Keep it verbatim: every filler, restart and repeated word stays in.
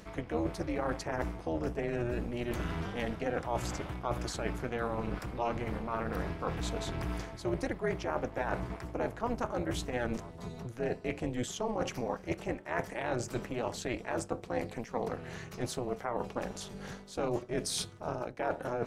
could go to the R TAC, pull the data that it needed, and get it off the, off the site for their own logging or monitoring purposes. So it did a great job at that, but I've come to understand that it can do so much more. It can act as the P L C, as the plant controller in solar power plants. So it's uh, got uh,